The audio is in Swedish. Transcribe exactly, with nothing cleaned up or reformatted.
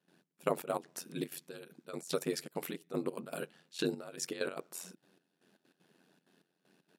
framförallt lyfter den strategiska konflikten då, där Kina riskerar att